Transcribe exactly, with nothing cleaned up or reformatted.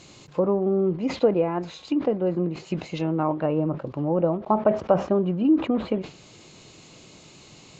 Foram vistoriados trinta e dois municípios regional Gaiema Campo Mourão, com a participação de vinte e um serviços